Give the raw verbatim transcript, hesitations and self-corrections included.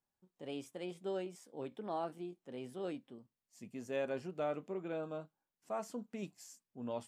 três três dois, oito nove três oito. Se quiser ajudar o programa, faça um Pix. O nosso